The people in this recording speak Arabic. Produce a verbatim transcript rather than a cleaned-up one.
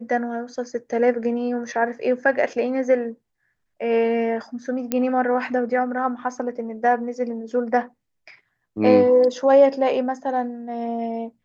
جدا وهيوصل ستة آلاف جنيه ومش عارف ايه، وفجأة تلاقيه نزل آه خمسمية جنيه مرة واحدة، ودي عمرها ما حصلت ان الدهب نزل النزول ده. امم. آه شوية تلاقي مثلا آه